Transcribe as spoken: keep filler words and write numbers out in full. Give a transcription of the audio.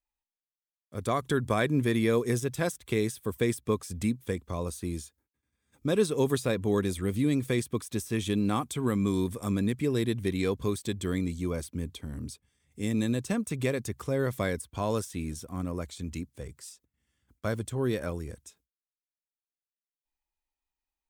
A doctored Biden video is a test case for Facebook's deepfake policies. Meta's oversight board is reviewing Facebook's decision not to remove a manipulated video posted during the U S midterms in an attempt to get it to clarify its policies on election deepfakes. By Victoria Elliott.